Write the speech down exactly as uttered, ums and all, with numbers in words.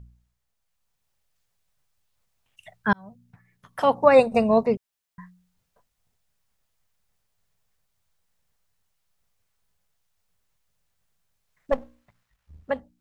เอาข้าวคั่วยังจะงกอีกมันมัน